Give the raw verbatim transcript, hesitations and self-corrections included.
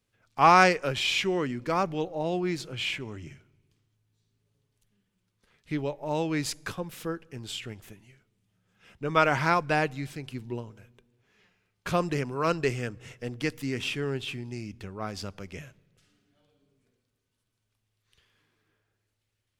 I assure you, God will always assure you. He will always comfort and strengthen you. No matter how bad you think you've blown it, come to Him, run to Him, and get the assurance you need to rise up again.